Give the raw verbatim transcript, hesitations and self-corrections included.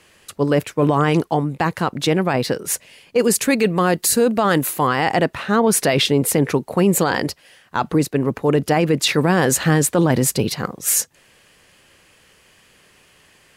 were left relying on backup generators. It was triggered by a turbine fire at a power station in central Queensland. Our Brisbane reporter David Shiraz has the latest details.